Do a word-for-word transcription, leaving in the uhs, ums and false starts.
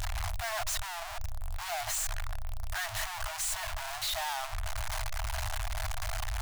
Perhaps more? Yes. I think we certainly shall.